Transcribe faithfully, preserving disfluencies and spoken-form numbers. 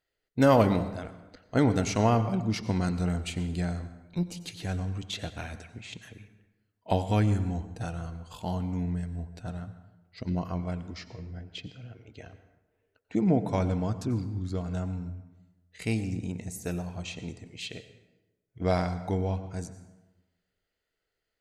نه آقای محترم. آقای محترم شما اول گوش کن من دارم چی میگم. این تیکه کلام رو چقدر میشنوی؟ آقای محترم، خانوم محترم، شما اول گوش کن من چی دارم میگم. توی مکالمات روزانمون خیلی این اصطلاح ها شنیده میشه و گواه از